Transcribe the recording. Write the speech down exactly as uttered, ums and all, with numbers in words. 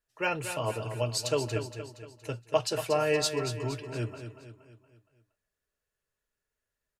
Grandfather had once told him that butterflies were a good omen.